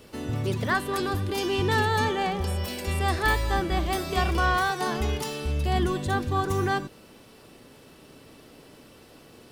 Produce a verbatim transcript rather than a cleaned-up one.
Mientras unos criminales se jactan de gente armada que luchan por una